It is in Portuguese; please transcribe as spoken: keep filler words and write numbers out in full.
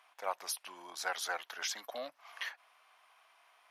Trata-se do zero zero três cinco um.